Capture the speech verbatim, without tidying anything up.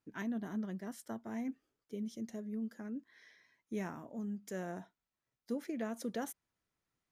'n ein oder anderen Gast dabei, den ich interviewen kann. Ja, und, äh, so viel dazu, das